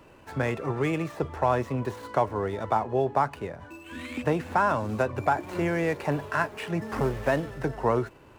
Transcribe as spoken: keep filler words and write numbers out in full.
made a really surprising discovery about Wolbachia. They found that the bacteria can actually prevent the growth